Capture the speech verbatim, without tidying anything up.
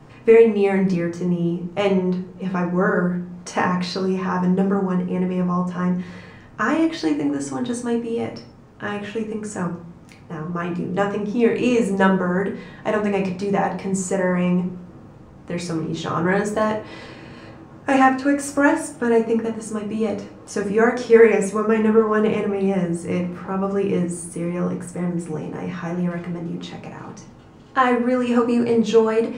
very near and dear to me. And if I were to actually have a number one anime of all time, I actually think this one just might be it. I actually think so. Now, mind you, nothing here is numbered. I don't think I could do that considering there's so many genres that I have to express, but I think that this might be it. So if you are curious what my number one anime is, it probably is Serial Experiments Lain. I highly recommend you check it out. I really hope you enjoyed